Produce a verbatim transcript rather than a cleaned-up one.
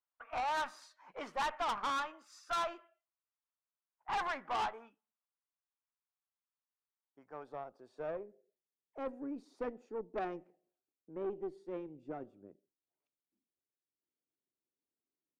ass? Is that the hindsight? Everybody. He goes on to say, every central bank made the same judgment.